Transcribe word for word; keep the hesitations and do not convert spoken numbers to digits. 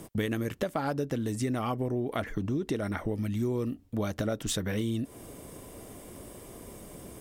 بينما ارتفع عدد الذين عبروا الحدود إلى نحو مليون وثلاثة وسبعين